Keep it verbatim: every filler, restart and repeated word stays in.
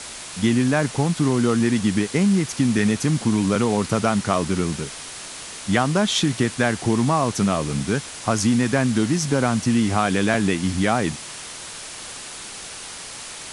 Gelirler kontrolörleri gibi en yetkin denetim kurulları ortadan kaldırıldı. Yandaş şirketler koruma altına alındı, hazineden döviz garantili ihalelerle ihya edildi.